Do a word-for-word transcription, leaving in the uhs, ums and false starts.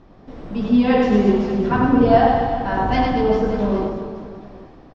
be here to, to come here. Uh, thank you also for